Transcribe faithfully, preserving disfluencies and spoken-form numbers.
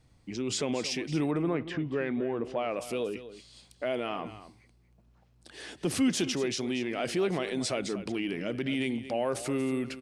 because it was so much shit. Dude, it would have been like two grand more to fly out of Philly. And um, the food situation leaving, I feel like my insides are bleeding. I've been eating bar food